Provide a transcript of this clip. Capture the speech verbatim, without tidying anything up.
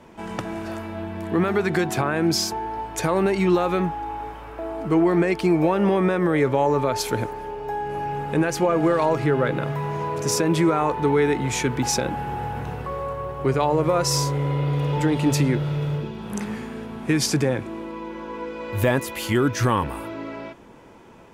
Remember the good times? Tell him that you love him. But we're making one more memory of all of us for him. And that's why we're all here right now, to send you out the way that you should be sent. With all of us, drinking to you. Here's to Dan. That's pure drama.